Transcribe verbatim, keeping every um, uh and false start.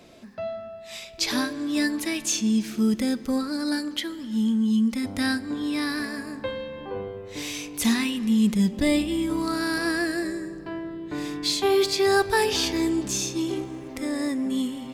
徜徉在起伏的波浪中，隐隐的荡漾，在你的臂弯，是这般深情的你。